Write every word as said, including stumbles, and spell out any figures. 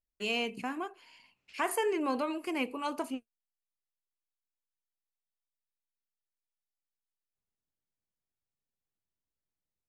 فاهمة؟ حاسة ان الموضوع ممكن هيكون ألطف.